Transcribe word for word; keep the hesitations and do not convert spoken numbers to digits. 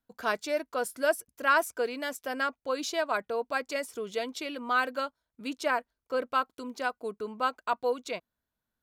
दुखाचेर कसलोच त्रास करिनासतना पयशे वाटोवपाचे सृजनशील मार्ग विचार करपाक तुमच्या कुटुंबाक आपोवचें.